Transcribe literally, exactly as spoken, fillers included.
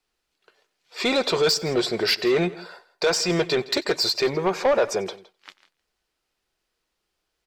Viele Touristen müssen gestehen, dass sie mit dem Ticketsystem überfordert sind.